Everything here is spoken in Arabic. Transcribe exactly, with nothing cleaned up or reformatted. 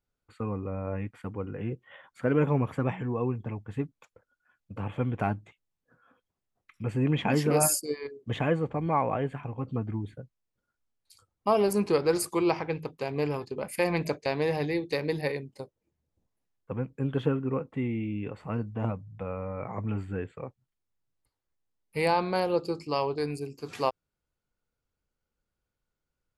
هيخسر ولا هيكسب ولا ايه. بس خلي بالك هو مكسبها حلو قوي، انت لو كسبت انت حرفيا بتعدي. بس دي مش ماشي عايزه بقى، بس. مش عايزه طمع وعايزه حركات مدروسه. اه لازم تبقى دارس كل حاجة انت بتعملها، وتبقى فاهم انت بتعملها ليه وتعملها امتى. طب إن- انت شايف دلوقتي اسعار الذهب آه، عامله ازاي صح؟ هي عمالة تطلع وتنزل، تطلع